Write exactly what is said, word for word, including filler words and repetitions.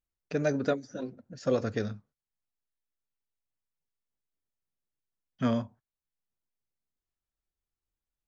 كأنك بتعمل سل- سلطة كده. اه.